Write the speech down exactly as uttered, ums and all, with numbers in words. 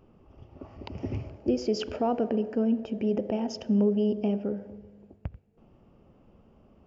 This is probably going to be the best movie ever.